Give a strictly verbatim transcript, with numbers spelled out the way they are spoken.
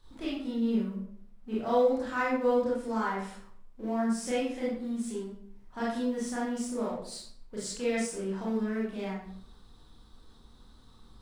Thinking you, the old high road of life, worn safe and easy, hugging the sunny slopes, would scarcely hold her again.